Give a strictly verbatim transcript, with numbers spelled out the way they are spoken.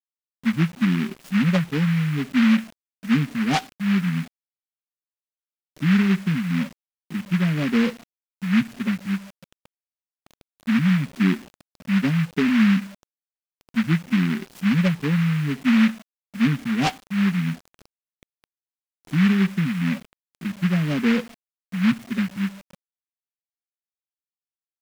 富士急梅田方面行きの電車が参ります。黄色い線の内側でお待ちください。まもなくにばん線に富士急梅田方面行きの電車が参ります。黄色い線の内側でお待ちください。